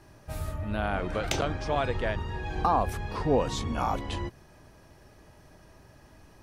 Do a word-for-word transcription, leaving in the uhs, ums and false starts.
No, but don't try it again. Of course not.